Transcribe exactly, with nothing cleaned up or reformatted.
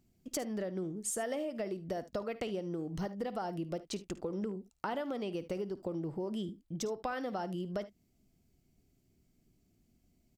ಚಂದ್ರನು ಸಲಹೆಗಳಿದ್ದ ತೊಗಟೆಯನ್ನು ಭದ್ರವಾಗಿ ಬಚ್ಚಿಟ್ಟುಕೊಂಡು ಅರಮನೆಗೆ ತೆಗೆದುಕೊಂಡು ಹೋಗಿ ಜೋಪಾನವಾಗಿ ಬಚ್ಚ